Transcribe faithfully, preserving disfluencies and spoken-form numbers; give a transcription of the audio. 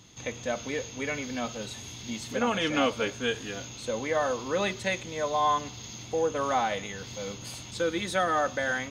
picked up. We, we don't even know if those, these fit. We don't even know if they fit yet. So we are really taking you along for the ride here, folks. So these are our bearings.